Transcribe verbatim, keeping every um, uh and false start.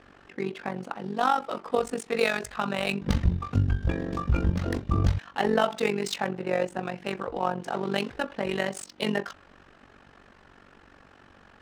Three trends I love. Of course this video is coming. I love doing these trend videos. They're my favorite ones. I will link the playlist in the